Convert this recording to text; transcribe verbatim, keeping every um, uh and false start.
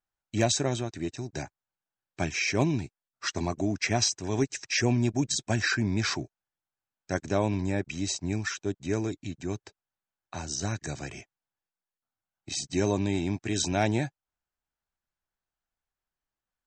Я сразу ответил «да», польщенный, что могу участвовать в чем-нибудь с большим Мишу. Тогда он мне объяснил, что дело идет о заговоре. Сделанные им признания